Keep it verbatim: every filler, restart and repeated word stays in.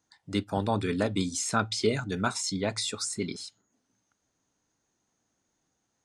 Dépendant de l'abbaye Saint-Pierre de Marcillac-sur-Célé.